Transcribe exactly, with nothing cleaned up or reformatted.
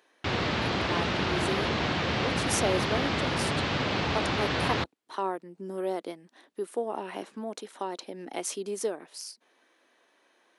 What you say is very just, but I cannot pardon Noureddin before I have mortified him as he deserves.